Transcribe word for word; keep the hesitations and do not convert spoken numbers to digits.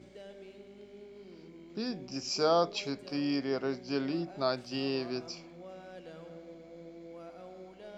пятьдесят четыре разделить на девять